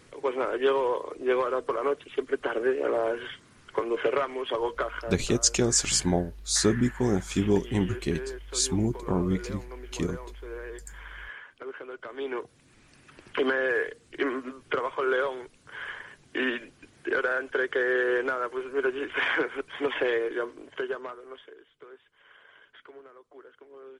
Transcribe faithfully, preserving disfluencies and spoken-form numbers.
Pues nada, llego, llego ahora por la noche, siempre tarde, a las... cuando cerramos, hago caja. The head scales are small, subequal and feeble imbricate, smooth or weakly keeled. La Virgen del Camino. Y me y trabajo en León. Y ahora entre que, nada, pues mira, no sé, te he llamado, no sé, esto es, es como una locura, es como